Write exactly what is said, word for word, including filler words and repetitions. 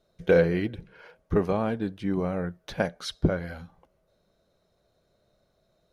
aid, provided you are a taxpayer.